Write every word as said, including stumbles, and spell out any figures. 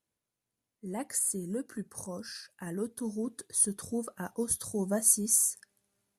L'accès le plus proche à l'autoroute se trouve à Ostrovačice.